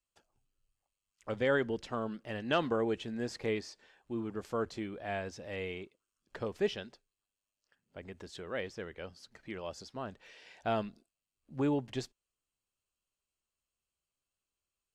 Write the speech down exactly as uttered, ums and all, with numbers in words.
a variable term and a number, which in this case we would refer to as a coefficient. If I can get this to erase, there we go, the computer lost its mind. Um, we will just